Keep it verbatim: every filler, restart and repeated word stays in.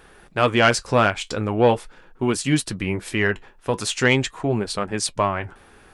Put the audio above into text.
Now the eyes clashed, and the wolf, who was used to being feared, felt a strange coolness on his spine.